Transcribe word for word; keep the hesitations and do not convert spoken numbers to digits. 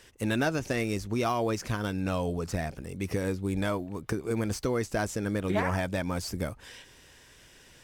And another thing is we always kind of know what's happening because we know cause when the story starts in the middle, yeah. you don't have that much to go.